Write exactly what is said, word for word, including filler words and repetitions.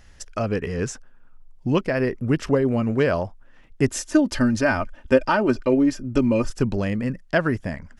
of it is, look at it which way one will, it still turns out that I was always the most to blame in everything.